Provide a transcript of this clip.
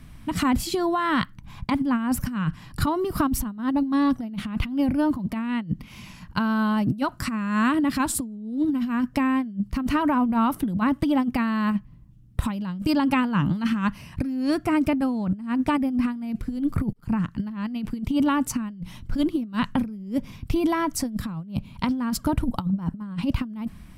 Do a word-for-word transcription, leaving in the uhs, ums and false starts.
นะคะที่ชื่อว่า Atlas ค่ะเขามีความสามารถมากๆเลยนะคะทั้งในเรื่องของการยกขานะคะสูงนะคะการทำท่าราวด์อฟหรือว่าตีลังกาถอยหลังตีลังกาหลังนะคะหรือการกระโดดนะคะการเดินทางในพื้นขรุขระนะคะในพื้นที่ลาดชันพื้นหิมะหรือที่ลาดเชิงเขาเนี่ย Atlas ก็ถูกออกแบบมาให้ทำได้